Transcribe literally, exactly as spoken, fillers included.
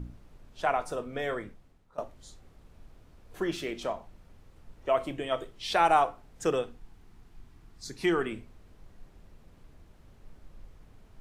Shout out to the married couples. Appreciate y'all. Y'all keep doing y'all thing. Shout out to the security